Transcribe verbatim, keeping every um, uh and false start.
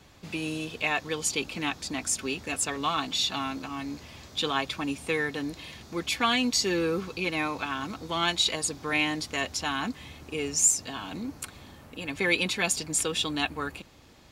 be at Real Estate Connect next week. That's our launch um, on July twenty-third, and we're trying to, you know, um, launch as a brand that um, is, um, you know, very interested in social networking.